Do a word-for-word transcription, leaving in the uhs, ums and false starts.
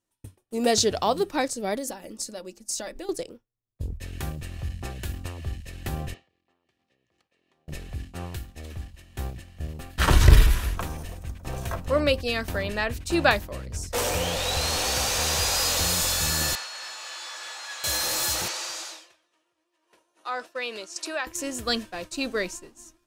We measured all the parts of our design so that we could start building. We're making our frame out of two by fours. Our frame is two axes linked by two braces.